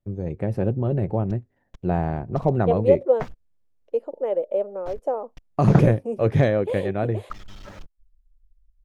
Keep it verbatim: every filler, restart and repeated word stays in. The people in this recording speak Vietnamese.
về cái sở thích mới này của anh ấy là nó không nằm ở Em biết việc. luôn. Cái khúc này để em nói cho. Ok, ok, ok, em nói đi.